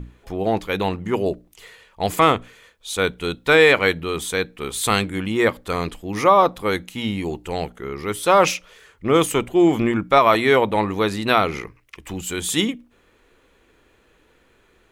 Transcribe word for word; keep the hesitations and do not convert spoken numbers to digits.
pour entrer dans le bureau. Enfin, cette terre est de cette singulière teinte rougeâtre qui, autant que je sache, ne se trouve nulle part ailleurs dans le voisinage. Tout ceci